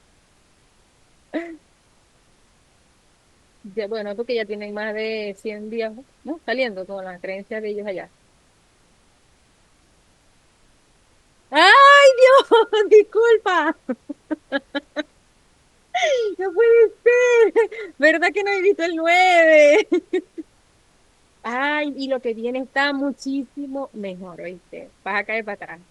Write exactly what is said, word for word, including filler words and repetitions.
Ya, bueno, porque ya tienen más de cien días, ¿no? Saliendo con las creencias de ellos allá. ¡Ay, Dios! Disculpa. No puede ser. ¿Verdad que no he visto el nueve? Ay, y lo que viene está muchísimo mejor, ¿oíste? Vas a caer para atrás.